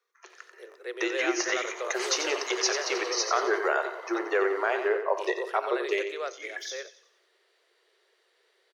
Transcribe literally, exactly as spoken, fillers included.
The D C continued its activities underground during the remainder of the apartheid years.